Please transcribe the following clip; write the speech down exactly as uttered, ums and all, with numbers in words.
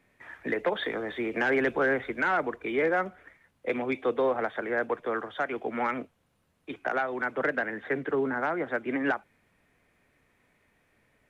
le tose, es decir, nadie le puede decir nada porque llegan, hemos visto todos a la salida de Puerto del Rosario cómo han instalado una torreta en el centro de una gavia, o sea, tienen la